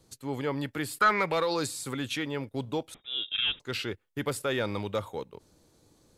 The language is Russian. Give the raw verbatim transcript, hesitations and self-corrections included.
в нем непрестанно боролось с влечением к удобству, роскоши и постоянному доходу.